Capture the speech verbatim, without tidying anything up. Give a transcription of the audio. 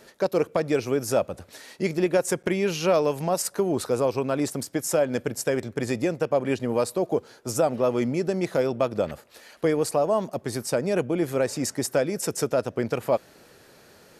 которых поддерживает Запад. Их делегация приезжала в Москву, сказал журналистам специальный представитель президента по Ближнему Востоку, замглавы МИДа Михаил Богданов. По его словам, оппозиционеры были в российской столице, цитата по Интерфаксу.